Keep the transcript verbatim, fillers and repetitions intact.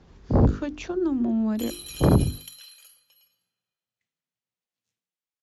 хочу на море